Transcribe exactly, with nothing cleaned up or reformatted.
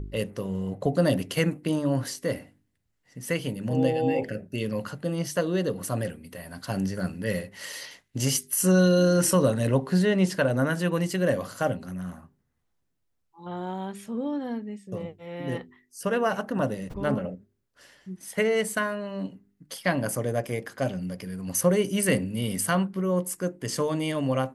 えっと、国内で検品をして、製品に問題がないおー、かっていうのを確認した上で納めるみたいな感じなんで、実質、そうだね、ろくじゅうにちからななじゅうごにちぐらいはかかるんかな。ああ、そうなんですそう。で、ね。それはあくまで、なんだろう、こう、生産期間がそれだけかかるんだけれども、それ以前にサンプルを作って承認をもらっ